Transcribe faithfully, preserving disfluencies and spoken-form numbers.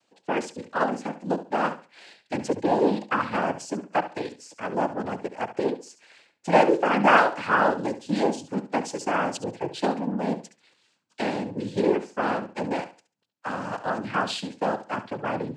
That's because I look back, and today I have some updates. I love when I get updates. Today we find out how Lakia's group exercise with her children went, and we hear from Annette uh, on how she felt after writing